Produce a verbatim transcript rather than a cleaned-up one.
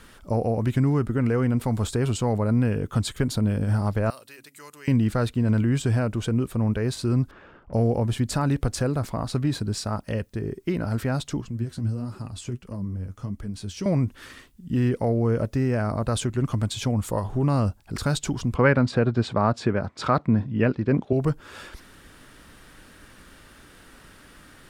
Og, og vi kan nu begynde at lave en eller anden form for status over, hvordan konsekvenserne har været. Og det, det gjorde du egentlig faktisk i en analyse her, du sendte ud for nogle dage siden. Og, og hvis vi tager lige et par tal derfra, så viser det sig, at enoghalvfjerds tusind virksomheder har søgt om kompensation, og, og, det er, og der er søgt lønkompensation for et hundrede og halvtreds tusind privatansatte. Det svarer til hver trettende i alt i den gruppe.